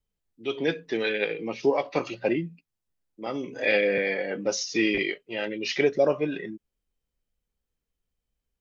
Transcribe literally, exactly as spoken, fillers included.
دوت نت مشهور اكتر في الخليج. تمام. آه بس يعني مشكله لارافيل